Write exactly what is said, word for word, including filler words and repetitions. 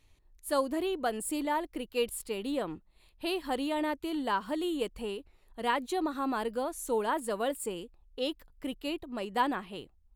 Chaudhari Bansilal cricket stadium हे हरियाणातील लाहली येथे राज्य महामार्ग सोळा जवळचे एक क्रिकेट मैदान आहे.